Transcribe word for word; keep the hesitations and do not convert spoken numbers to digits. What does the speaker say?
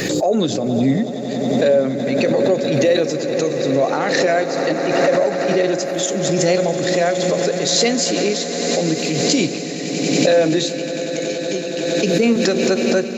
anders dan nu. Uh, ik heb ook wel het idee dat het, dat het er wel aangrijpt. En ik heb ook het idee dat het soms niet helemaal begrijpt wat de essentie is van de kritiek. Uh, dus ik, ik denk dat... dat, dat